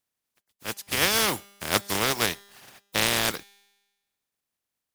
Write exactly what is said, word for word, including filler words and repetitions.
Let's go. Absolutely. And